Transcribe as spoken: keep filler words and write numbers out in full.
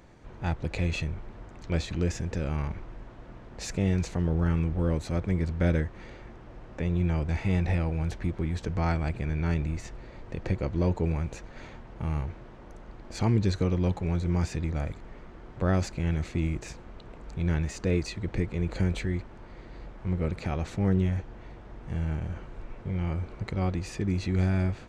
application. Lets you listen to um, scans from around the world. So I think it's better than, you know, the handheld ones people used to buy like in the nineties. They pick up local ones. Um, so I'm gonna just go to local ones in my city, like browse scanner feeds. United States, you could pick any country. I'm gonna go to California. Uh, you know, look at all these cities you have.